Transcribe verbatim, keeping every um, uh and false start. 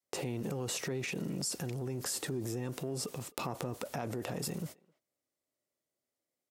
contain illustrations and links to examples of pop-up advertising.